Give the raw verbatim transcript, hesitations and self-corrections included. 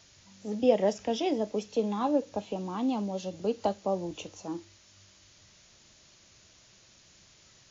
Сбер, расскажи, запусти навык кофемания, может быть так получится.